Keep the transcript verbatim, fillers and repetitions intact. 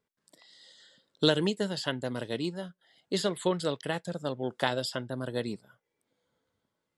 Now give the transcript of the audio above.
L'ermita de Santa Margarida és al fons del cràter del volcà de Santa Margarida.